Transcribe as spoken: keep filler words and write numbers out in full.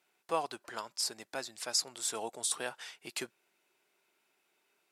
port de plainte, ce n'est pas une façon de se reconstruire et que